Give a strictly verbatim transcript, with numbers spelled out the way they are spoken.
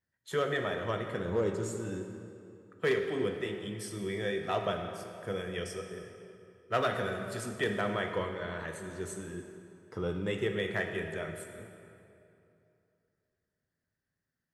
去外面买的话，你可能会就是会有不稳定因素，因为老板可能有时候，老板可能就是便当卖光啊，还是就是可能那天没开店这样子。